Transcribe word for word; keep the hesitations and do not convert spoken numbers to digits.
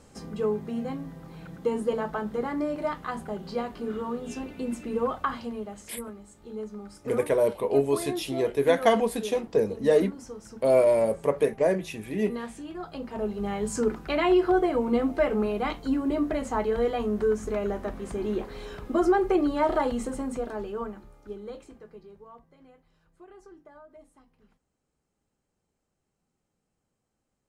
Joe Biden, desde la Pantera Negra hasta Jackie Robinson, inspirou a generações e les mostrou. Naquela época, ou você tinha T V a cabo ou você tinha antena. E aí, uh, para pegar a M T V... Nacido en Carolina del Sur, era hijo de una enfermera y un empresario de la industria de la tapicería. Bosman tenía raíces en Sierra Leona y el éxito que llegó a obtener fue resultado de sacrificio.